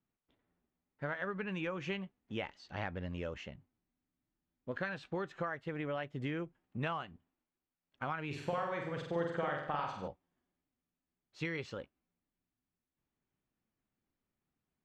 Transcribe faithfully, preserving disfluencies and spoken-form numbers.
Have I ever been in the ocean? Yes, I have been in the ocean. What kind of sports car activity would I like to do? None. I want to be as far away from a sports car as possible. Seriously.